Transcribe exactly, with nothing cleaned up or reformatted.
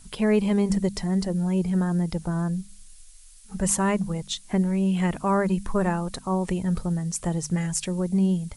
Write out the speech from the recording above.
carried him into the tent and laid him on the divan, beside which Henry had already put out all the implements that his master would need.